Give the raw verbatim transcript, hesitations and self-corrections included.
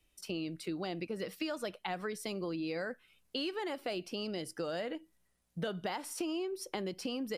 team to win, because it feels like every single year, even if a team is good, the best teams and the teams that